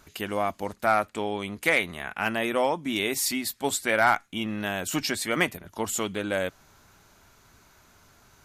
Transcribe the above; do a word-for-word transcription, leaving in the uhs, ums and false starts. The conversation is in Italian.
che lo ha portato in Kenya, a Nairobi, e si sposterà in, successivamente nel corso del